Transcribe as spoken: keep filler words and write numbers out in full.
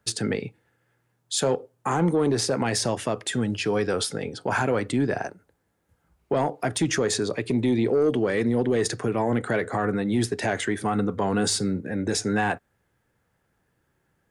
to me. So I'm going to set myself up to enjoy those things. Well, how do I do that? Well, I have two choices. I can do the old way, and the old way is to put it all on a credit card and then use the tax refund and the bonus and, and this and that.